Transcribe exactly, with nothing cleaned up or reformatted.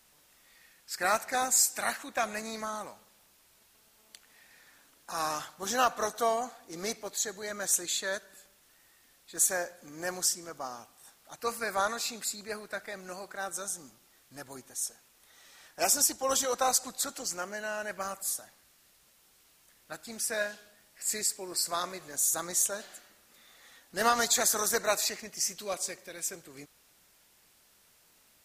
Zkrátka strachu tam není málo. A možná proto i my potřebujeme slyšet, že se nemusíme bát. A to ve vánočním příběhu také mnohokrát zazní. Nebojte se. A já jsem si položil otázku, co to znamená nebát se. Nad tím se chci spolu s vámi dnes zamyslet. Nemáme čas rozebrat všechny ty situace, které jsem tu vymyslel.